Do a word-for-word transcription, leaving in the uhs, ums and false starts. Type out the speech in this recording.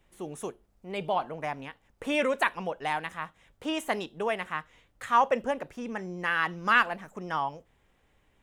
สูงสุดในบอร์ดโรงแรมเนี้ยพี่รู้จักมาหมดแล้วนะคะพี่สนิทด้วยนะคะเขาเป็นเพื่อนกับพี่มานานมากแล้วนะคะคุณน้อง